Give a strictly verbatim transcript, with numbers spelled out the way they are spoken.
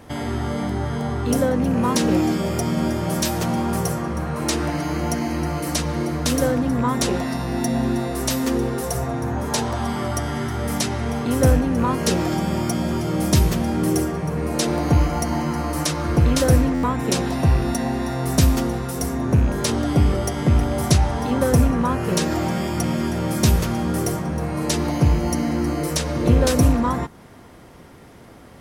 E-learning market. E-learning market. E-learning market. E-learning market. E-learning market. E-learning market.